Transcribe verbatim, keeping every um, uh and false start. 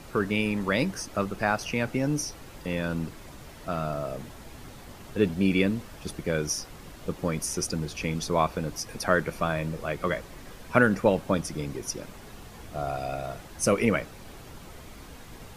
per game ranks of the past champions, and uh, I did median just because the points system has changed so often. It's it's hard to find, like, okay, one hundred twelve points a game gets you in. Uh, so anyway,